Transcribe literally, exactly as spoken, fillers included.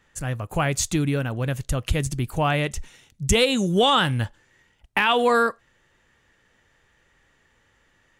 And I have a quiet studio, and I wouldn't have to tell kids to be quiet. Day one, our